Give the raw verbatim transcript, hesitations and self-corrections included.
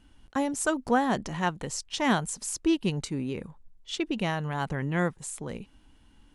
"I am so glad to have this chance of speaking to you," she began rather nervously.